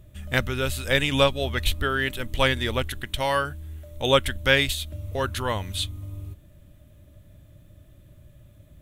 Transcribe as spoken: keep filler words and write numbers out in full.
and possesses any level of experience in playing the electric guitar, electric bass, or drums.